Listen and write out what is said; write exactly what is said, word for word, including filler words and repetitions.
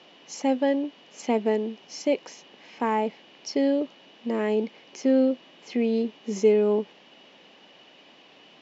seven seven six five two nine two three Zero